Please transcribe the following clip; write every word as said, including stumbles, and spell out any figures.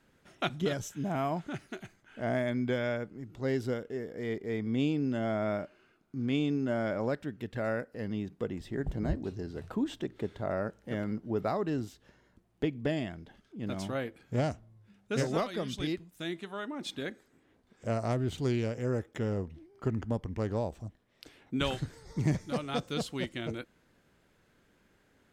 guest now, and uh, he plays a a, a mean uh, mean uh, electric guitar, and he's but he's here tonight with his acoustic guitar and without his big band. You know, that's right. Yeah. This yeah, is welcome, usually, Pete. Thank you very much, Dick. Uh, obviously, uh, Eric uh, couldn't come up and play golf, huh? No, no, not this weekend.